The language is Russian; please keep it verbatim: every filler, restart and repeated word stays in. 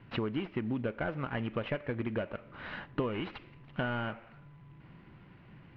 его действие будет доказано, а не площадка-агрегатор. То есть,